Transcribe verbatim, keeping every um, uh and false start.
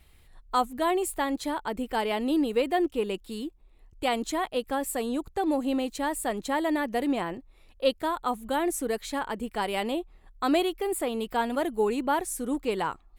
अफगाणिस्तानच्या अधिकाऱ्यांनी निवेदन केले की, त्यांच्या एका संयुक्त मोहिमेच्या संचालनादरम्यान एका अफगाण सुरक्षा अधिकाऱ्याने अमेरिकन सैनिकांवर गोळीबार सुरू केला.